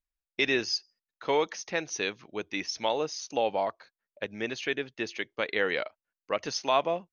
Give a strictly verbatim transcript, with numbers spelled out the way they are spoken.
It is coextensive with the smallest Slovak administrative district by area, Bratislava